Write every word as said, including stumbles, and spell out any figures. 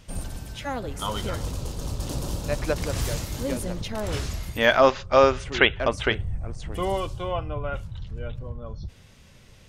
Charlie secure. Left, left, left, guys. Losing Charlie. Yeah, L three, L three. L three. Two, two on the left. Yeah, two on else.